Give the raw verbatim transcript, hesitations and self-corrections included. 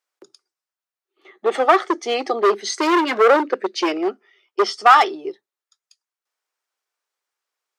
De ferwachte tiid om de ynvestearring yn werom te betsjinjen is twa jier.